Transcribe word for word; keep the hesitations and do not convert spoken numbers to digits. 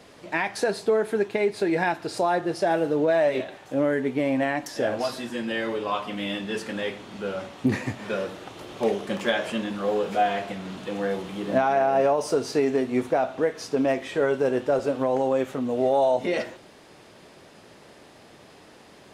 access door for the cage, so you have to slide this out of the way yeah. in order to gain access. Yeah, once he's in there, we lock him in, disconnect the the whole contraption and roll it back, and then we're able to get in. I, I also see that you've got bricks to make sure that it doesn't roll away from the wall. Yeah.